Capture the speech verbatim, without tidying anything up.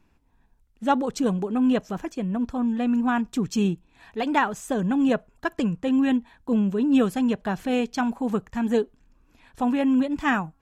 Do Bộ trưởng Bộ Nông nghiệp và Phát triển Nông thôn Lê Minh Hoan chủ trì, lãnh đạo Sở Nông nghiệp các tỉnh Tây Nguyên cùng với nhiều doanh nghiệp cà phê trong khu vực tham dự. Phóng viên Nguyễn Thảo